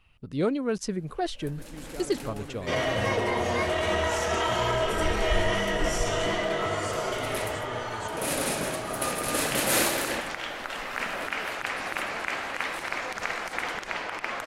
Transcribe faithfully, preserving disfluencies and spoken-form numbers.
But the only relative in question is his brother John.